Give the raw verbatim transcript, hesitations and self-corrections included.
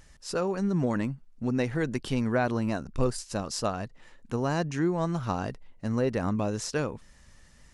So in the morning, when they heard the king rattling at the posts outside, the lad drew on the hide and lay down by the stove.